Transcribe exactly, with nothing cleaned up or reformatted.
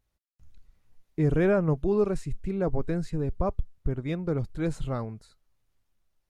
Herrera no pudo resistir la potencia de Papp, perdiendo los tres rounds.